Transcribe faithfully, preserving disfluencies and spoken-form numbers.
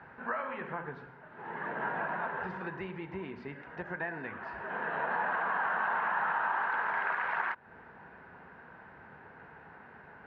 Row, you fuckers. Just for the D V D, you see? Different endings.